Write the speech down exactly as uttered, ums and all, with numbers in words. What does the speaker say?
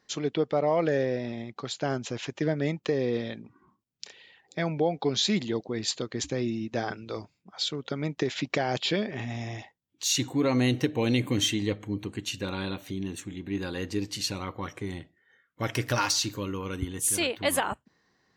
sulle tue parole, Costanza, effettivamente è un buon consiglio questo che stai dando, assolutamente efficace. Eh. Sicuramente poi nei consigli appunto che ci darai alla fine sui libri da leggere ci sarà qualche, qualche classico allora di letteratura. Sì, esatto.